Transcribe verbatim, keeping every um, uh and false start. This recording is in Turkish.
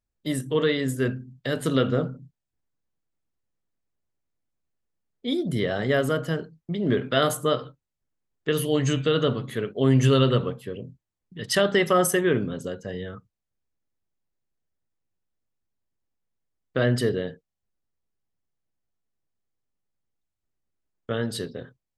İz, orayı izledim. Hatırladım. İyiydi ya. Ya zaten bilmiyorum. Ben aslında biraz oyunculuklara da bakıyorum. Oyunculara da bakıyorum. Ya Çağatay'ı falan seviyorum ben zaten ya. Bence de. Bence de.